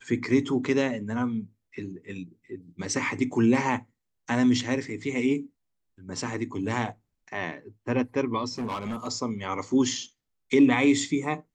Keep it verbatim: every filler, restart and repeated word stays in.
فكرته كده ان انا المساحه دي كلها انا مش عارف هي فيها ايه. المساحه دي كلها ثلاث ارباع اصلا العلماء اصلا ما يعرفوش ايه اللي عايش فيها،